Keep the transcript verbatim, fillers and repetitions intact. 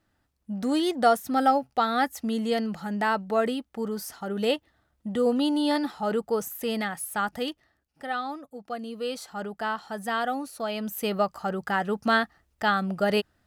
दुई दशमलव पाँच मिलियनभन्दा बढी पुरुषहरूले डोमिनियनहरूको सेना साथै क्राउन उपनिवेशहरूका हजारौँ स्वयंसेवकहरूका रूपमा काम गरे।